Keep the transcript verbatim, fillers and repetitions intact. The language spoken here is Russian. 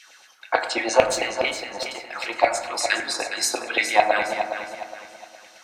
Активизация деятельности Африканского союза и субрегиональной